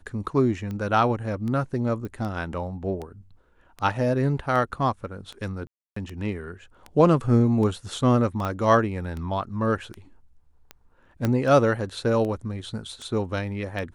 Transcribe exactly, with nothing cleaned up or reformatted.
conclusion that I would have nothing of the kind on board. I had entire confidence in the engineers, one of whom was the son of my guardian in Montmorency, and the other had sailed with me since the Sylvania had